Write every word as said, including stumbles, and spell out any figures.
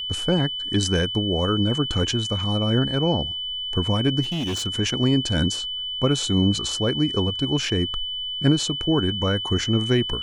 The fact is that the water never touches the hot iron at all, provided the heat is sufficiently intense, but assumes a slightly elliptical shape and is supported by a cushion of vapor.